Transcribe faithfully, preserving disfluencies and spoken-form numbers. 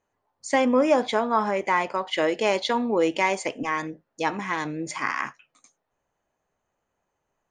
細妹約左我去大角咀嘅中匯街食晏飲下午茶